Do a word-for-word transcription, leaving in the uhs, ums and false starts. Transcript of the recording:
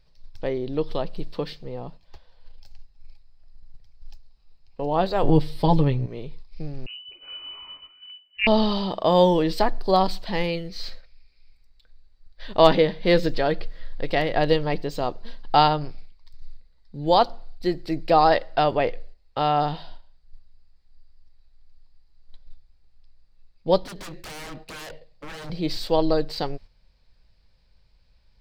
But it looked like he pushed me off. But why is that wolf following me? Hmm. Oh, oh, is that glass panes? Oh, here, here's a joke. Okay, I didn't make this up. Um, what did the guy? Uh, wait. Uh, what did the guy get when he swallowed some?